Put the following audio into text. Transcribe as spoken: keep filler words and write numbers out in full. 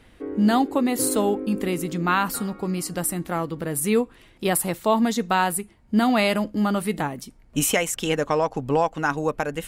Não começou em treze de março no comício da Central do Brasil e as reformas de base não eram uma novidade. E se a esquerda coloca o bloco na rua para defender